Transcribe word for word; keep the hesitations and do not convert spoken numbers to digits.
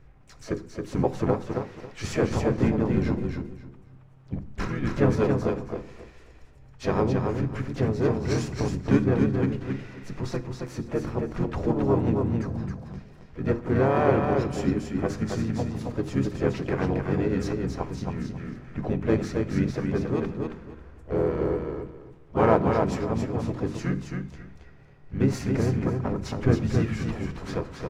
Cette, cette, ce morceau-là, je suis à trente et une heures de jeu. Plus de quinze heures. J'ai ramené plus de quinze heures juste pour ces deux derniers trucs. C'est pour ça que c'est peut-être un peu trop loin du coup. C'est-à-dire que là, moi je me suis, je suis presque exclusivement concentré dessus, c'est-à-dire que j'ai carrément entraîné certaines parties du, du complexe avec lui et certaines autres. Euh, voilà, moi je me suis vraiment concentré dessus. Mais c'est quand même un petit peu abusif, je trouve ça, tout ça.